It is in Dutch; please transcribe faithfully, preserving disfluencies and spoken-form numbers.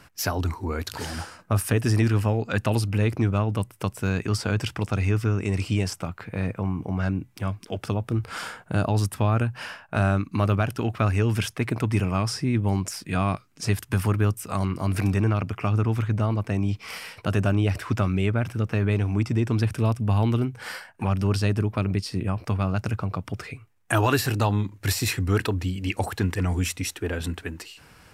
zelden goed uitkomen. Maar feit is in ieder geval, uit alles blijkt nu wel dat, dat uh, Ilse Uitersprot daar heel veel energie in stak. Eh, om, om hem ja, op te lappen, uh, als het ware. Uh, maar dat werkte ook wel heel verstikkend op die relatie, want ja, ze heeft bijvoorbeeld aan, aan vriendinnen haar beklag daarover gedaan, dat hij, niet, dat hij daar niet echt goed aan meewerkte, dat hij weinig moeite deed om zich te laten behandelen, waardoor zij er ook wel een beetje, ja, toch wel letterlijk aan kapot ging. En wat is er dan precies gebeurd op die, die ochtend in augustus tweeduizend twintig?